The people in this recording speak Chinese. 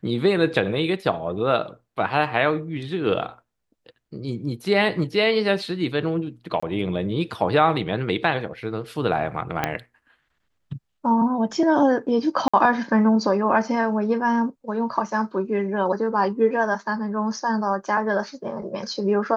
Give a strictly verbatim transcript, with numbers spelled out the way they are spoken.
你为了整那一个饺子，把它还要预热，你你煎你煎一下十几分钟就就搞定了，你烤箱里面没半个小时能出得来吗？那玩意儿。哦，我记得也就烤二十分钟左右，而且我一般我用烤箱不预热，我就把预热的三分钟算到加热的时间里面去。比如说